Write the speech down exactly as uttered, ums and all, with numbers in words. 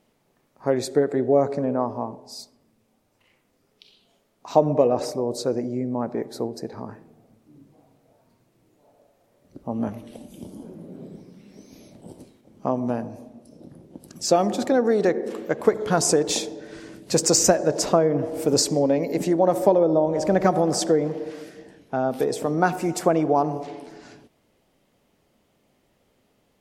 Holy Spirit, be working in our hearts. Humble us, Lord, so that you might be exalted high. Amen. Amen. So I'm just going to read a, a quick passage just to set the tone for this morning. If you want to follow along, it's going to come up on the screen, uh, but it's from Matthew twenty-one.